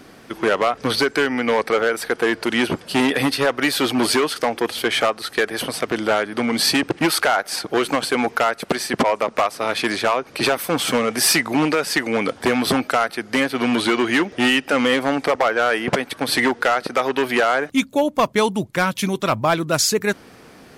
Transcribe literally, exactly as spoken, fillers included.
de Cuiabá, nos determinou, através da Secretaria de Turismo, que a gente reabrisse os museus, que estão todos fechados, que é de responsabilidade do município, e os C A Ts. Hoje nós temos o C A T principal da Praça Rachid Jalli, que já funciona de segunda a segunda. Temos um C A T dentro do Museu do Rio e também vamos trabalhar aí para a gente conseguir o C A T da rodoviária. E qual o papel do C A T no trabalho da Secretaria?